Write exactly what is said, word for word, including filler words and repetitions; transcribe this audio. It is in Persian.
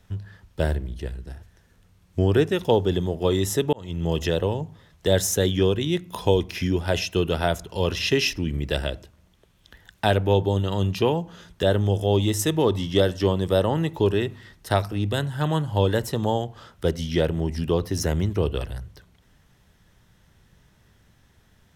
برمیگردد. مورد قابل مقایسه با این ماجرا در سیاره کاکیو هشتاد و هفت آر شش روی می‌دهد. اربابان آنجا در مقایسه با دیگر جانوران کره تقریباً همان حالت ما و دیگر موجودات زمین را دارند.